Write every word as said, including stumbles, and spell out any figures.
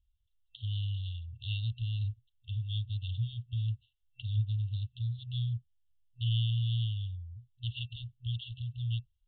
ela tá arrumando guarda-roupa, quer organizar tudo e, e fica notificando também